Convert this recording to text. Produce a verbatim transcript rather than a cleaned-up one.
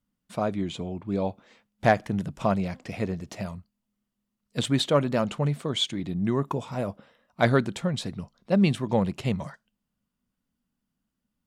five years old, we all packed into the Pontiac to head into town. As we started down twenty-first Street in Newark, Ohio, I heard the turn signal. That means we're going to Kmart.